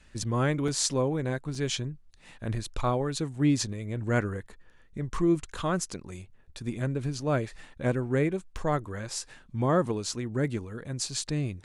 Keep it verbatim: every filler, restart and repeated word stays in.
His mind was slow in acquisition, and his powers of reasoning and rhetoric improved constantly to the end of his life at a rate of progress marvelously regular and sustained.